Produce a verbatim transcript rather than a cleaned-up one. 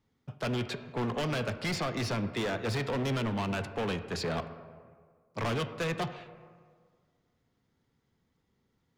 että nyt kun on näitä kisaisäntiä ja sitten on nimenomaan näitä poliittisia rajoitteita,